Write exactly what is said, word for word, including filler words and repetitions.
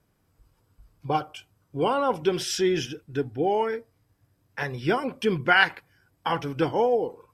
But one of them seized the boy and yanked him back out of the hole.